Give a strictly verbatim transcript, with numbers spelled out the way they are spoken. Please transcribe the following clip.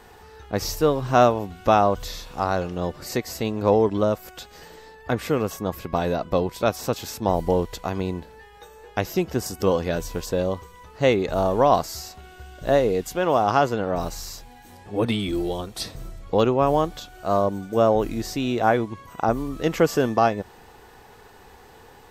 I still have about, I don't know, sixteen gold left. I'm sure that's enough to buy that boat. That's such a small boat. I mean, I think this is the boat he has for sale. Hey, uh, Ross. Hey, it's been a while, hasn't it, Ross? What do you want? What do I want? Um, well, you see, I, I'm interested in buying a